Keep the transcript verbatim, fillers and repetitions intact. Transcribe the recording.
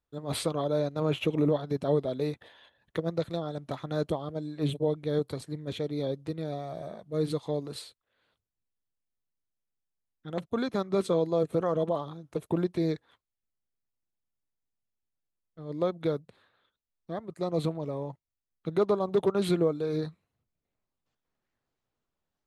اللي مأثر عليا، انما الشغل الواحد يتعود عليه. كمان داخلين على امتحانات وعمل الاسبوع الجاي وتسليم مشاريع، الدنيا بايظة خالص. انا في كلية هندسة والله، فرقة رابعة. انت في كلية ايه؟ والله بجد. يا عم طلعنا زملاء اهو. الجدول عندكم نزل ولا ايه؟